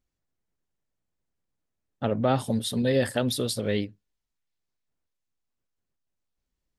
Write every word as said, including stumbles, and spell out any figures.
أربعة خمسمية خمسة وسبعين.